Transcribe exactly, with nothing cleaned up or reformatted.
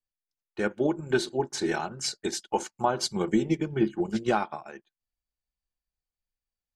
Der Boden des Ozeans ist oftmals nur wenige Millionen Jahre alt.